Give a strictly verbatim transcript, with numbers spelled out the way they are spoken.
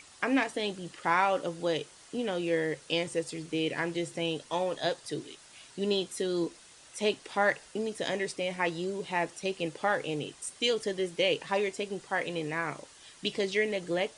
I'm not saying be proud of what, you know, your ancestors did. I'm just saying own up to it. You need to take part. You need to understand how you have taken part in it still to this day, how you're taking part in it now, because you're neglecting